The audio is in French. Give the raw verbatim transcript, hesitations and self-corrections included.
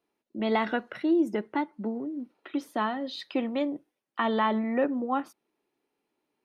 Mais la reprise de Pat Boone, plus sage, culmine à la le mois suivant.